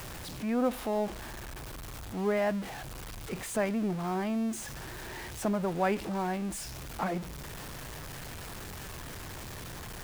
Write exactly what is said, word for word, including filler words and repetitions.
It's beautiful, red, exciting lines. Some of the white lines, I